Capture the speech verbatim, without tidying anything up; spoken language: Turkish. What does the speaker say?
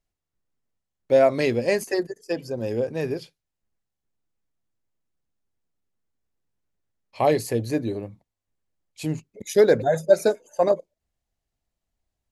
Veya meyve. En sevdiğin sebze meyve nedir? Hayır, sebze diyorum. Şimdi şöyle, ben istersen sana